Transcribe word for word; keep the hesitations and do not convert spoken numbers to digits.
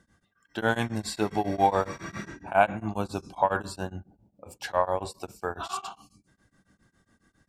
During the Civil War, Hatton was a partisan of Charles the First.